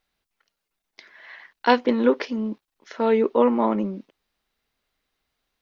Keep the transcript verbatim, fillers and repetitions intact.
I've been looking for you all morning.